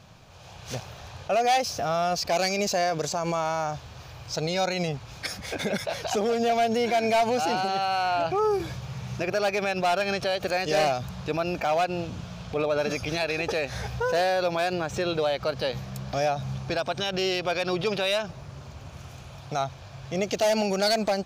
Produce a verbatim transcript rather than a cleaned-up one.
Halo guys, uh, sekarang ini saya bersama senior ini. Suhunya mancing ikan gabus ini. Ah, nah kita lagi main bareng ini coy, ceritanya coy. Yeah. Cuman kawan belum ada rezekinya hari ini coy. Saya lumayan hasil dua ekor coy. Oh ya. Tapi dapatnya di bagian ujung coy ya. Nah, ini kita yang menggunakan pancing